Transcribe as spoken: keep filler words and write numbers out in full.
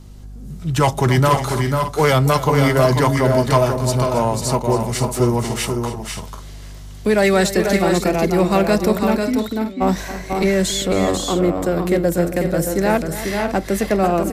gyakorinak, gyakorinak olyannak, amivel gyakrabban találkoznak a szakorvosok, főorvosok. Újra jó estét kívánok a rádió hallgatóknak, és amit kérdezett kedves Szilárd, hát ezekkel a